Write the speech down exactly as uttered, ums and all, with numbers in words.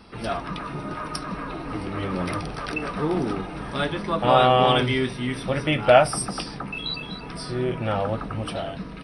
No. He's immune one. Ooh. Well, I just love how um, one of you is useful. Would it be best to... No, we'll, we'll try it.